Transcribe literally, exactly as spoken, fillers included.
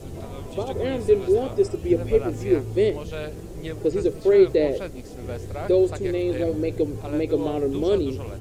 Bob Arum didn't want this to be a pay-per-view event because he's afraid that those two names won't make a make amount of money.